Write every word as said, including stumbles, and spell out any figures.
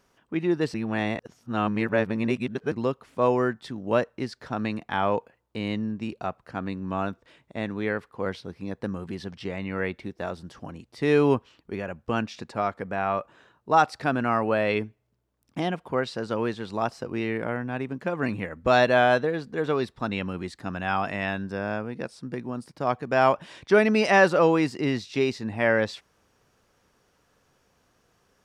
We do this when we look forward to what is coming out in the upcoming month, and we are of course looking at the movies of January two thousand twenty-two. We got a bunch to talk about, lots coming our way, and of course, as always, there's lots that we are not even covering here, but uh, there's there's always plenty of movies coming out, and uh, we got some big ones to talk about. Joining me as always is Jason Harris.